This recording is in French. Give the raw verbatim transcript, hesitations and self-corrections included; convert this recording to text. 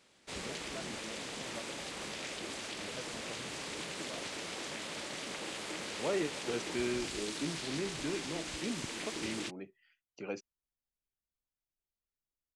Ouais, il reste euh, une journée, deux, non, une, je crois que c'est une journée qui reste.